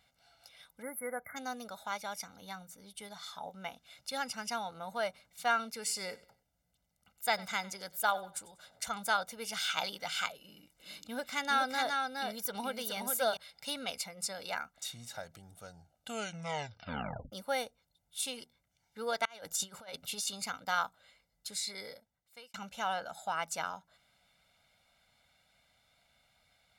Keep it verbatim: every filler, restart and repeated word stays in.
我就觉得看到那个花椒长的样子，就觉得好美。就像常常我们会非常就是赞叹这个造物主创造，特别是海里的海鱼，你会看到那到那鱼怎么会的颜色可以美成这样，七彩缤纷。对呢，你会去，如果大家有机会去欣赏到，就是非常漂亮的花椒。